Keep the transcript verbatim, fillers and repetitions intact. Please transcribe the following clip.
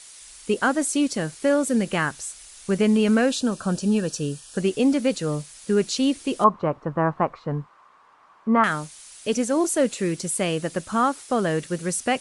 The other suitor fills in the gaps within the emotional continuity for the individual who achieved the object of their affection. Now, it is also true to say that the path followed with respect